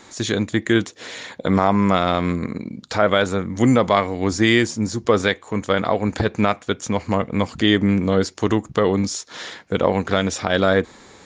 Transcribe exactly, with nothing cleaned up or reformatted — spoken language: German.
sich entwickelt, ähm, haben ähm, teilweise wunderbare Rosés, ein super Sektgrundwein, auch ein Pet Nat wird es noch mal noch geben, neues Produkt bei uns, wird auch ein kleines Highlight.